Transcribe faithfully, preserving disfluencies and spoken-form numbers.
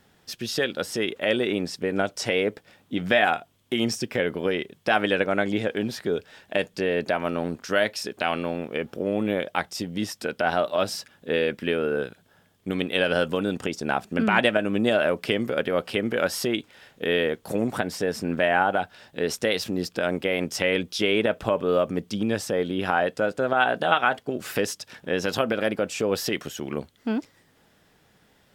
specielt at se alle ens venner tabe i hver eneste kategori. Der ville jeg da godt nok lige have ønsket, at øh, der var nogle drags, der var nogle øh, brune aktivister, der havde også øh, blevet nomin- eller havde vundet en pris den aften. Men mm. bare det at være nomineret er jo kæmpe, og det var kæmpe at se øh, kronprinsessen være der. Øh, statsministeren gav en tale. Jada poppede op med Dina sagde lige hej. Der, der, var, der var ret god fest. Øh, så jeg tror, det bliver et rigtig godt show at se på Zulu. Mm.